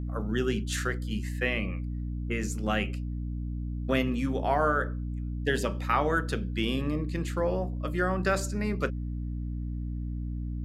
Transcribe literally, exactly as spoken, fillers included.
a really tricky thing is like when you are, there's a power to being in control of your own destiny, but